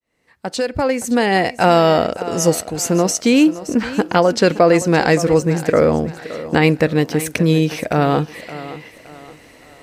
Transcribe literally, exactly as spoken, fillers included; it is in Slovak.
A čerpali sme uh, zo skúseností, ale čerpali sme aj z rôznych zdrojov na internete, z kníh. Uh,